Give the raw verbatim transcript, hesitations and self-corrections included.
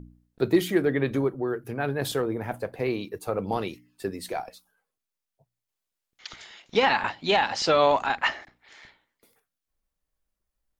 But this year they're going to do it where they're not necessarily going to have to pay a ton of money to these guys. Yeah, yeah. So I,